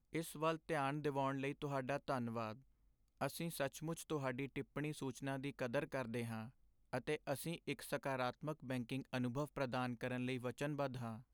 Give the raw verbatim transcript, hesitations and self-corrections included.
ਇਸ ਵੱਲ ਧਿਆਨ ਦਿਵਾਉਣ ਲਈ ਤੁਹਾਡਾ ਧੰਨਵਾਦ। ਅਸੀਂ ਸੱਚਮੁੱਚ ਤੁਹਾਡੀ ਟਿੱਪਣੀ ਸੂਚਨਾ ਦੀ ਕਦਰ ਕਰਦੇ ਹਾਂ ਅਤੇ ਅਸੀਂ ਇੱਕ ਸਕਾਰਾਤਮਕ ਬੈਂਕਿੰਗ ਅਨੁਭਵ ਪ੍ਰਦਾਨ ਕਰਨ ਲਈ ਵਚਨਬੱਧ ਹਾਂ।